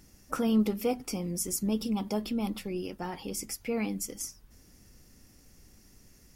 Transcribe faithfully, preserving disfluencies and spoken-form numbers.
claimed victims is making a documentary about his experiences.